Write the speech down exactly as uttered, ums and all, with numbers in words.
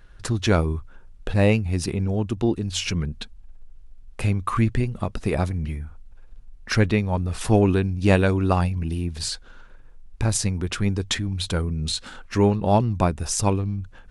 Little Joe, playing his inaudible instrument, came creeping up the avenue, treading on the fallen yellow lime leaves, passing between the tombstones, drawn on by the solemn,